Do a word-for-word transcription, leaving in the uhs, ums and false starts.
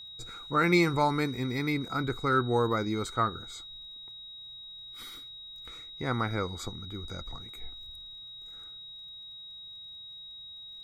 or any involvement in any undeclared war by the U S Congress. Yeah, it might have a little something to do with that plank.